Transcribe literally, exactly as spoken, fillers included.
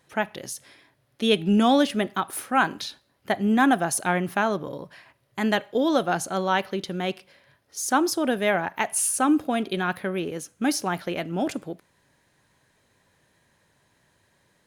practice. The acknowledgement up front that none of us are infallible and that all of us are likely to make some sort of error at some point in our careers, most likely at multiple.